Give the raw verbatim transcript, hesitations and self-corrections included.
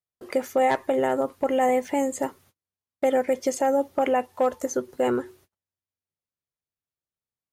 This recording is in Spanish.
que fue apelado por la defensa, pero rechazado por la Corte Suprema.